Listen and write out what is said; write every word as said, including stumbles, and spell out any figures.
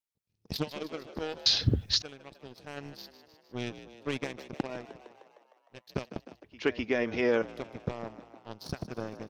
It's not over, of course. It's still in Russell's hands with three games to play. Next up, tricky game here. Jockey Farm on Saturday against